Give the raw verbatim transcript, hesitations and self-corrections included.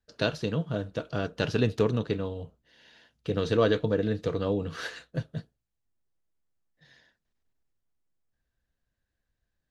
adaptarse, ¿no? Adapta- Adaptarse al entorno, que no, que no se lo vaya a comer el entorno a uno.